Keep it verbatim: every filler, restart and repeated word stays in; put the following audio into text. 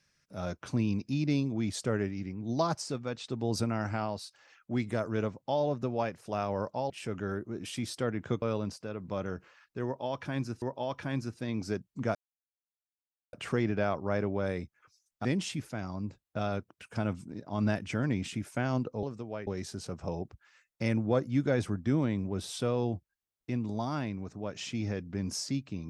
uh, clean eating. We started eating lots of vegetables in our house. We got rid of all of the white flour, all sugar. She started cooking oil instead of butter. There were all kinds of, there were all kinds of things that got traded out right away. Then she found, uh, kind of on that journey, she found all of the white oasis of hope. And what you guys were doing was so in line with what she had been seeking.